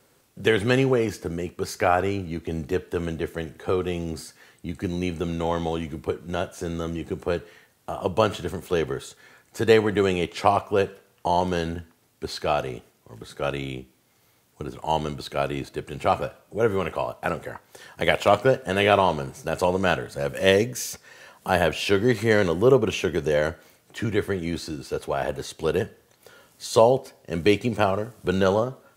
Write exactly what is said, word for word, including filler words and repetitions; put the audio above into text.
There's many ways to make biscotti. You can dip them in different coatings. You can leave them normal. You can put nuts in them. You can put uh, a bunch of different flavors. Today we're doing a chocolate almond biscotti, or biscotti, what is it, almond biscottis dipped in chocolate, whatever you want to call it. I don't care. I got chocolate and I got almonds. That's all that matters. I have eggs. I have sugar here and a little bit of sugar there. Two different uses. That's why I had to split it. Salt and baking powder, vanilla,